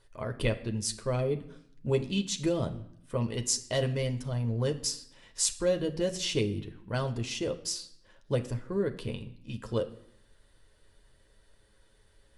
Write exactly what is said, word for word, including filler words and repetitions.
Our captains cried, when each gun from its adamantine lips spread a death shade round the ships, like the hurricane eclipse.